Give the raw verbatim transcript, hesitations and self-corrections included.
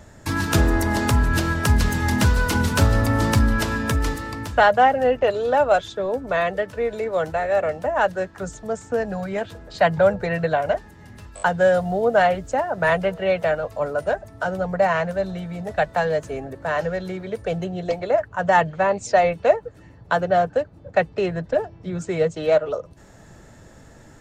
സാധാരണയായിട്ട് എല്ലാ വർഷവും മാൻഡറ്ററി ലീവ് ഉണ്ടാകാറുണ്ട്. അത് Christmas, new year shut down പീരീഡിലാണ്. അത് മൂന്നാഴ്ച മാൻഡറ്ററി ആയിട്ടാണ് ഉള്ളത്. അത് നമ്മുടെ ആനുവൽ ലീവിൽ നിന്ന് കട്ടാകുക ചെയ്യുന്നത്. ഇപ്പൊ ആനുവൽ ലീവിൽ പെൻഡിങ് ഇല്ലെങ്കിൽ അത് അഡ്വാൻസ്ഡ് ആയിട്ട് അതിനകത്ത് കട്ട് ചെയ്തിട്ട് യൂസ് ചെയ്യുക ചെയ്യാറുള്ളത്.